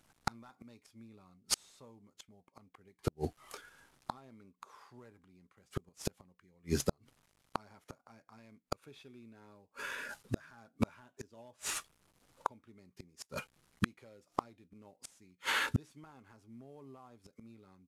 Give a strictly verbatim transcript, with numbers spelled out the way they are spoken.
and that makes Milan so much more unpredictable. I am incredibly impressed with what Stefano Pioli has done. I have to. I, I am officially now. The hat. The hat is off. Complimentinista, because I did not see. This man has more lives at Milan